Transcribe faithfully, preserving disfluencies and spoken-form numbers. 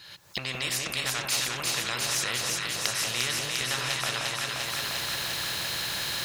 In den nächsten Generationen gelang es selten, dass Lehren innerhalb einer